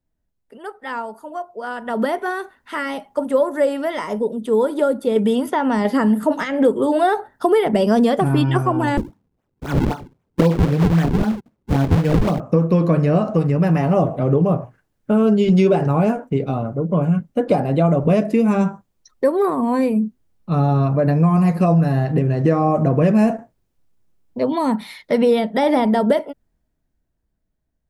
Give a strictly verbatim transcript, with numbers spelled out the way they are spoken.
Lúc đầu không có ờ, đầu bếp á, hai công chúa Ri với lại quận chúa vô chế biến sao mà thành không ăn được luôn á. Không biết là bạn có nhớ tập phim đó không À, ha? à, à tôi có nhớ mang máng đó. À, tôi nhớ rồi, tôi tôi có nhớ, tôi nhớ mang máng rồi, đó đúng rồi. Ờ, như như bạn nói á thì ờ đúng rồi ha, tất cả là do đầu bếp chứ ha. Đúng rồi. Ờ, vậy là ngon hay không là đều là do đầu bếp hết. Đúng rồi, tại vì đây là đầu bếp